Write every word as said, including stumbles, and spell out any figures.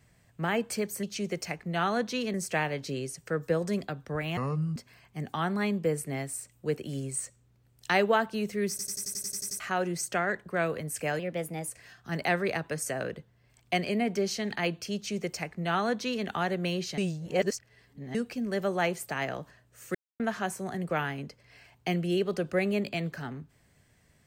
My tips teach you the technology and strategies for building a brand and online business with ease. I walk you through how to start, grow, and scale your business on every episode. And in addition, I teach you the technology and automation you can live a lifestyle free from the hustle and grind and be able to bring in income.